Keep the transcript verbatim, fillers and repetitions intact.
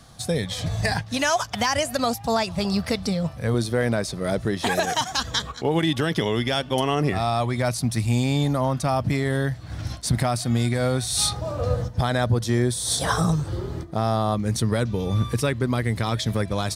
stage. Yeah. You know, that is the most polite thing you could do. It was very nice of her. I appreciate it. Well, what are you drinking? What do we got going on here? Uh, we got some Tajín on top here, some Casamigos, pineapple juice. Yum. Um, and some Red Bull. It's like been my concoction for like the last